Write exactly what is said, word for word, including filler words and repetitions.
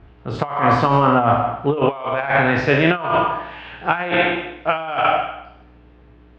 I was talking to someone uh, a little while back, and they said, you know, I, uh,